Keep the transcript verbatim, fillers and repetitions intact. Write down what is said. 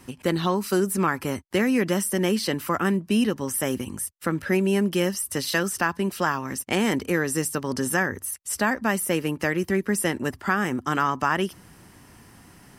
then Whole Foods Market. They're your destination for unbeatable savings. From premium gifts to show-stopping flowers and irresistible desserts. Start by saving thirty-three percent with Prime on all body...